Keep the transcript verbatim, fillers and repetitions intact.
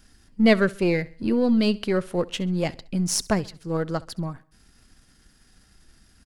Never fear, you will make your fortune yet, in spite of Lord Luxmore.